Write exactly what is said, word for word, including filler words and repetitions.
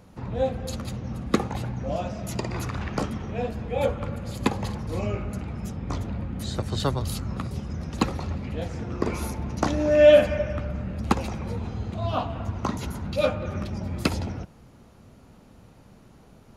Yeah. Nice. Yeah, go. Good. Shuffle, shuffle. Yes. Yeah. Oh. Go.